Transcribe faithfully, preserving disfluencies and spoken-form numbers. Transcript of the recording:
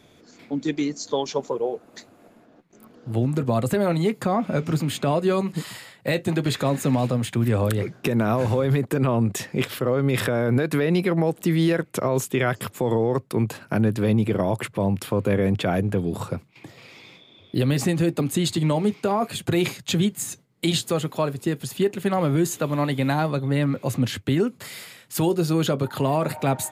Und ich bin jetzt hier schon vor Ort. Wunderbar, das haben wir noch nie gehabt, jemand aus dem Stadion. Ethan, du bist ganz normal da im Studio. Hoi. Genau, hoi miteinander. Ich freue mich äh, nicht weniger motiviert als direkt vor Ort und auch nicht weniger angespannt von dieser entscheidenden Woche. Ja, wir sind heute am Dienstagnachmittag, sprich die Schweiz ist zwar schon qualifiziert für das Viertelfinale, wir wissen aber noch nicht genau, wegen wem was man spielt. So oder so ist aber klar, ich glaube,